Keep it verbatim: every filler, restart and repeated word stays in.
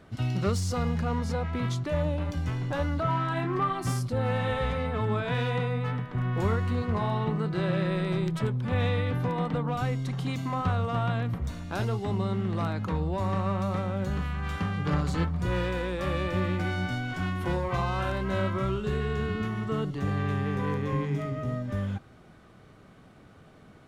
The sun comes up each day, and I must stay away, working all the day to pay for the right to keep my life. And a woman like a wife, does it pay? For I never live the day.